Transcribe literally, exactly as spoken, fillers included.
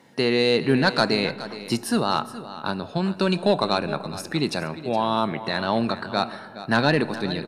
てる中で、実はあの本当に効果があるのはこのスピリチュアルのフォワーみたいな音楽が流れることによっ